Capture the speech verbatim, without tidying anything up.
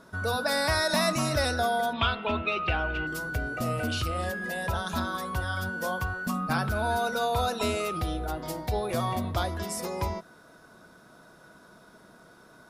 Tobele ni lelo makoke jaulu esheme na hanyango kanolo le mi abuko yomba jiso